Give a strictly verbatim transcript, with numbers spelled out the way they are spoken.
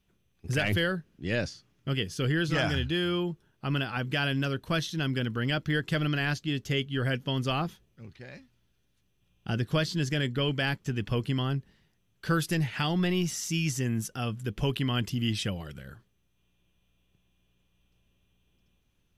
Is okay. that fair? Yes. Okay, so here's what yeah. I'm going to do. I'm gonna. I've got another question I'm going to bring up here. Kevin, I'm going to ask you to take your headphones off. Okay. Uh, the question is going to go back to the Pokemon. Kirsten, how many seasons of the Pokemon T V show are there?